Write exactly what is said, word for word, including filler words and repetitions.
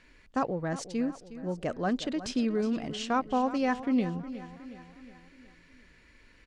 That will rest you. We'll get lunch at a tea room and shop all the afternoon.